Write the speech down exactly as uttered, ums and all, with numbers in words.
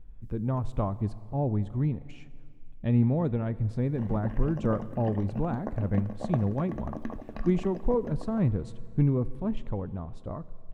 that nostoc is always greenish, any more than I can say that blackbirds are always black, having seen a white one. We shall quote a scientist who knew a flesh-colored nostoc